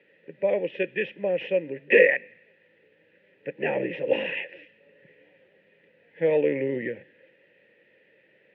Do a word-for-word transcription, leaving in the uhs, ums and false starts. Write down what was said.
The Bible said this my son was dead, but now he's alive. Hallelujah.